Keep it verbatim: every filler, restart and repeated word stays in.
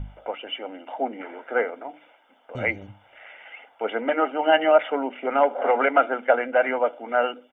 posesión en junio, yo creo, ¿no? Por ahí. Uh-huh. Pues en menos de un año ha solucionado problemas del calendario vacunal